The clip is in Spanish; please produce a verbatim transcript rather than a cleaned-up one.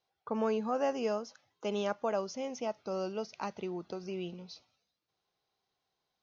Como Hijo de Dios, tenía por esencia todos los atributos divinos.